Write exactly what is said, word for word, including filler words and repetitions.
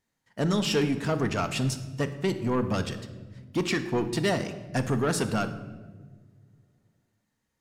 And they'll show you coverage options that fit your budget. Get your quote today at Progressive dot com.